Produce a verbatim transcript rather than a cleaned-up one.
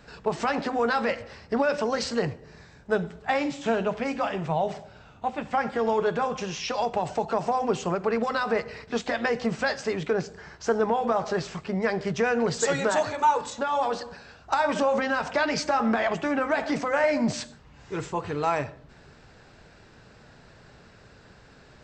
But Frankie wouldn't have it. He weren't for listening. And then Haynes turned up, he got involved. Offered Frankie a load of dough to just shut up or fuck off home with something, but he wouldn't have it. He just kept making threats that he was going to send the mobile to this fucking Yankee journalist. So you met. took him out? No, I was... I was over in Afghanistan, mate. I was doing a recce for Haynes. You're a fucking liar.